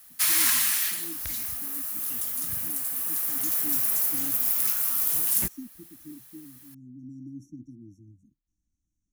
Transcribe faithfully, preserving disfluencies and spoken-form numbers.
I see people tend to feel that way when they know something is over.